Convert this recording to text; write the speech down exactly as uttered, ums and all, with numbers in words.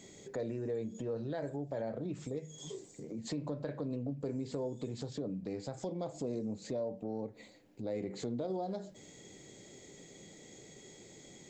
calibre veintidós largo para rifle, eh, sin contar con ningún permiso o autorización. De esa forma fue denunciado por la Dirección de Aduanas